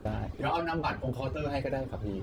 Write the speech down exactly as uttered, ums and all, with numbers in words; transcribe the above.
ได้เดี๋ยวเอานำบัตรตรงเคาน์เตอร์ให้ก็ได้ครับพี่